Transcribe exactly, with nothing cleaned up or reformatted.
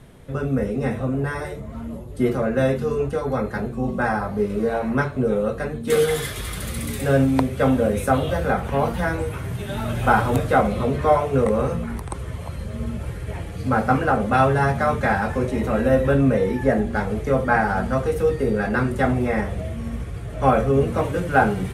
Bên Mỹ ngày hôm nay, chị Thoại Lê thương cho hoàn cảnh của bà bị mắc nửa cánh chân nên trong đời sống rất là khó khăn. Bà không chồng không con nữa, mà tấm lòng bao la cao cả của chị Thoại Lê bên Mỹ dành tặng cho bà đó cái số tiền là năm trăm ngàn, hồi hướng công đức lành